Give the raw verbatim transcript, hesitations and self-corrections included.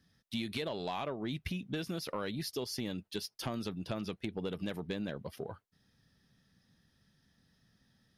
Do you get a lot of repeat business, or are you still seeing just tons and tons of people that have never been there before?